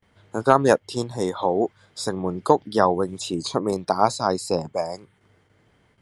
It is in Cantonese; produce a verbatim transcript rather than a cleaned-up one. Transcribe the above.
今日天氣好，城門谷游泳池出面打晒蛇餅